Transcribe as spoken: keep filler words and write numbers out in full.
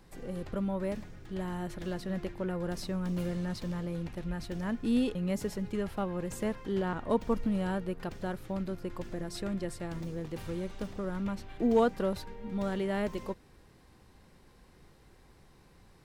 eh, promover las relaciones de colaboración a nivel nacional e internacional y en ese sentido favorecer la oportunidad de captar fondos de cooperación, ya sea a nivel de proyectos, programas u otras modalidades de cooperación